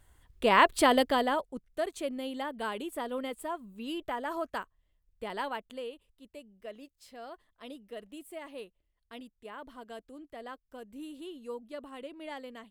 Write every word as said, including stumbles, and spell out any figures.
Cab चालकाला उत्तर चेन्नईला गाडी चालवण्याचा वीट आला होता. त्याला वाटले की ते गलिच्छ आणि गर्दीचे आहे आणि त्या भागातून त्याला कधीही योग्य भाडे मिळाले नाही.